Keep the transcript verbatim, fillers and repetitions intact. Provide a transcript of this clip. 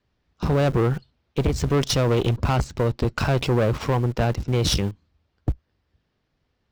However, it is virtually impossible to calculate from that definition.